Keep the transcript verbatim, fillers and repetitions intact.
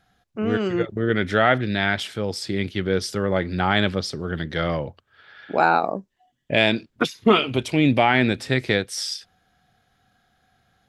Mm. We're, we're going to drive to Nashville, see Incubus. There were like nine of us that were going to go. Wow. And between buying the tickets